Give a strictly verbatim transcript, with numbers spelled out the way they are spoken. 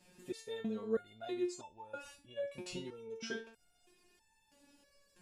this family already. Maybe it's not worth, you know, continuing the trip.